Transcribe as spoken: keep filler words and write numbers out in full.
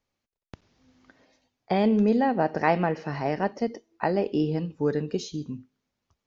Ann Miller war dreimal verheiratet, alle Ehen wurden geschieden.